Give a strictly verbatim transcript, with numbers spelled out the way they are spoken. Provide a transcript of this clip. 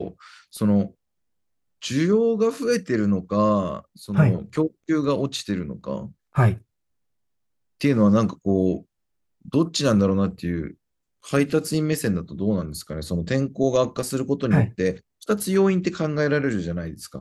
その、需要が増えてるのか、そはい。の、供給が落ちてるのかっはい。ていうのはなんかこう、どっちなんだろうなっていう、配達員目線だとどうなんですかね。その天候が悪化することにはい。よって、二つ要因って考えられるじゃないですか。